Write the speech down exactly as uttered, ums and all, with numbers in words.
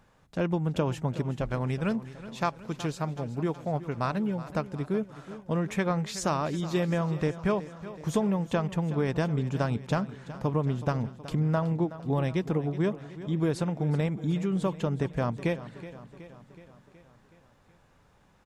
짧은 문자 오십 원, 긴 문자 백 원이들은 샵 구칠삼공 무료 콩어플 많은 이용 부탁드리고요. 오늘 최강시사 이재명 대표 구속영장 청구에 대한 민주당 입장, 더불어민주당 김남국 의원에게 들어보고요. 이 부에서는 국민의힘 이준석 전 대표와 함께